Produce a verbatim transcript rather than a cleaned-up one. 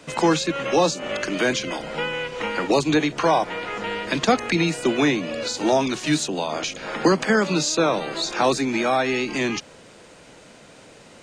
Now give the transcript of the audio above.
Of course, it wasn't conventional. There wasn't any prop, and tucked beneath the wings, along the fuselage, were a pair of nacelles housing the I A engine.